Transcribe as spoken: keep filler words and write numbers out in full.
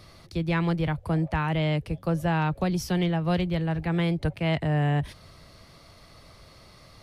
Chiediamo di raccontare che cosa, quali sono i lavori di allargamento che eh,